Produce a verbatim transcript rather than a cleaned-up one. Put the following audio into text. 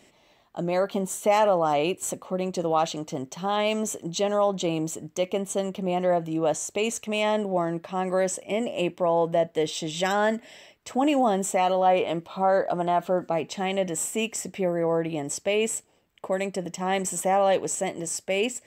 American satellites, according to the Washington Times, General James Dickinson, commander of the U S Space Command, warned Congress in April that the Shenzhen twenty-one satellite and part of an effort by China to seek superiority in space. According to the Times, the satellite was sent into space